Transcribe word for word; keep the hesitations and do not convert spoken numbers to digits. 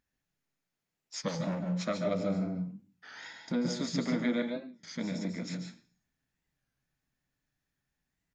Son, son cosas. Entonces, ¿usted prefiere en este caso?